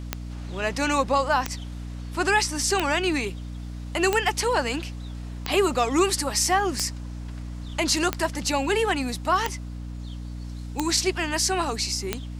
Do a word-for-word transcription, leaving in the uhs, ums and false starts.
Well, I don't know about that. For the rest of the summer, anyway. In the winter too, I think. Hey, we got rooms to ourselves. And she looked after John Willie when he was bad. We were sleeping in a summer house, you see.